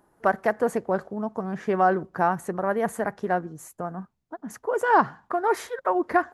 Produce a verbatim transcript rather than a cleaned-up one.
parchetto se qualcuno conosceva Luca, sembrava di essere a chi l'ha visto, no? Ah, scusa, conosci Luca?